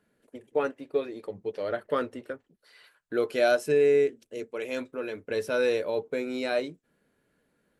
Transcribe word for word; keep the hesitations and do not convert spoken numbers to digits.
cuánticos y computadoras cuánticas. Lo que hace, eh, por ejemplo, la empresa de OpenAI